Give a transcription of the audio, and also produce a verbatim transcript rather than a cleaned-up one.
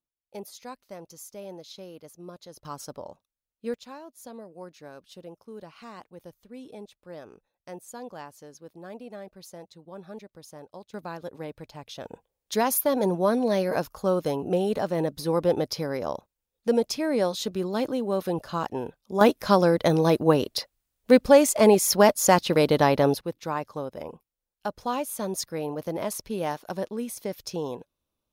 Instruct them to stay in the shade as much as possible. Your child's summer wardrobe should include a hat with a three inch brim and sunglasses with ninety-nine percent to one hundred percent ultraviolet ray protection. Dress them in one layer of clothing made of an absorbent material. The material should be lightly woven cotton, light-colored and lightweight. Replace any sweat-saturated items with dry clothing. Apply sunscreen with an S P F of at least fifteen.